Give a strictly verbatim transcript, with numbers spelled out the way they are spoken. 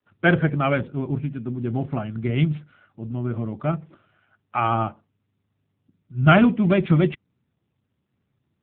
perfektná vec, určite to bude Offline Games od nového roka. A na YouTube, čo väčšie